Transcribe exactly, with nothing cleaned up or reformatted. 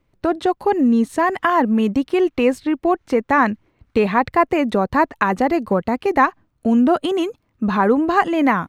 Doctor ᱡᱚᱠᱷᱚᱱ ᱱᱤᱥᱟᱹᱱ ᱟᱨ medical test report ᱪᱮᱛᱟᱱ ᱴᱮᱦᱟᱸᱴ ᱠᱟᱛᱮ ᱡᱚᱛᱷᱟᱛ ᱟᱡᱟᱨᱮ ᱜᱚᱴᱟ ᱠᱮᱫᱟ ᱩᱱᱫᱚ ᱤᱧᱤᱧ ᱵᱷᱟᱹᱲᱩᱢᱵᱷᱟᱜ ᱞᱮᱱᱟ ᱾